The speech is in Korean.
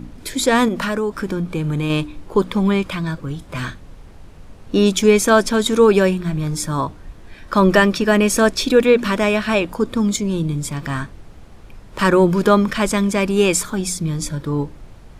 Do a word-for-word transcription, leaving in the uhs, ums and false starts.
투자한 바로 그 돈 때문에 고통을 당하고 있다. 이 주에서 저주로 여행하면서 건강기관에서 치료를 받아야 할 고통 중에 있는 자가 바로 무덤 가장자리에 서 있으면서도